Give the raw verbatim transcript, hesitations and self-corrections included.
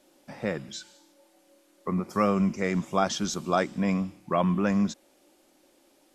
Heads. From the throne came flashes of lightning, rumblings,